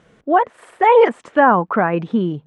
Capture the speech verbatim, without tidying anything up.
"What sayest thou?" cried he.